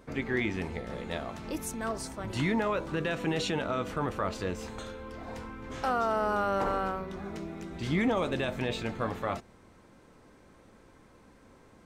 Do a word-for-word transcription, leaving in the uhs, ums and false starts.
degrees in here right now. It smells funny. Do you know what the definition of permafrost is? Um. Do you know what the definition of permafrost is?